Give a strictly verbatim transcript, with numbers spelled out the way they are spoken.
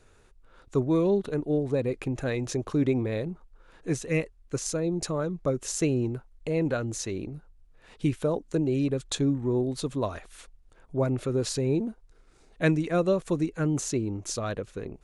The world and all that it contains, including man, is at the same time both seen and unseen. He felt the need of two rules of life, one for the seen and the other for the unseen side of things.